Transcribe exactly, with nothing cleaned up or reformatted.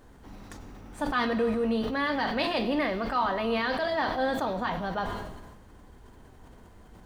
สไตล์มันดูยูนิคมากแบบไม่เห็นที่ไหนมาก่อนอะไรเงี้ยก็เลยแบบเออสงสัยแบบ